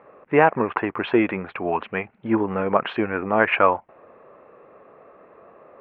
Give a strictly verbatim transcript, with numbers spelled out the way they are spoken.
The Admiralty proceedings towards me you will know much sooner than I shall.